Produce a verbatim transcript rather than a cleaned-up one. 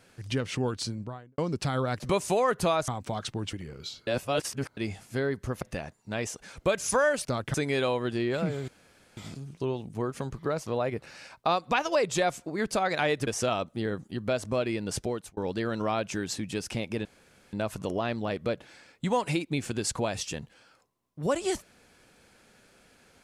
Jeff Schwartz and Brian Owen, the Tyrac before toss on Fox Sports Videos. F us very perfect that nice. But first, tossing it over to you. Little word from Progressive. I like it. Uh, by the way, Jeff, we were talking. I had to this up. Your your best buddy in the sports world, Aaron Rodgers, who just can't get enough of the limelight. But you won't hate me for this question. What do you? Th-